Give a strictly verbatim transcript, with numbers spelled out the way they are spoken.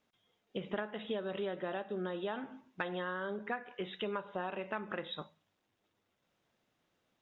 Estrategia berriak garatu nahian, baina hankak eskema zaharretan preso.